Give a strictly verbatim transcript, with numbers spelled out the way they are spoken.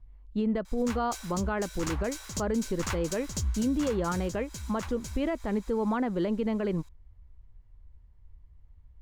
இந்த பூங்கா வங்காளப் புலிகள், கருஞ்சிறுத்தைகள், இந்திய யானைகள் மற்றும் பிற தனித்துவமான விலங்கினங்களின்